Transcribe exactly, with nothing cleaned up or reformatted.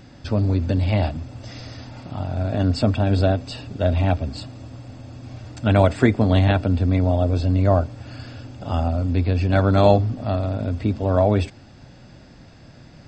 when we've been had. Uh, and sometimes that, that happens. I know it frequently happened to me while I was in New York, uh, because you never know, uh, people are always